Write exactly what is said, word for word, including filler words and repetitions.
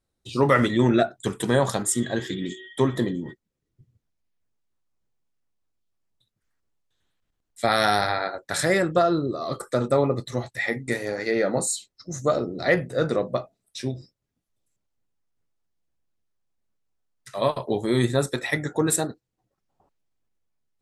مش ربع مليون، لا، تلتمية وخمسين الف جنيه، تلت مليون. فتخيل بقى اكتر دولة بتروح تحج هي هي مصر. شوف بقى، عد اضرب بقى شوف. اه، وفي ناس بتحج كل سنة.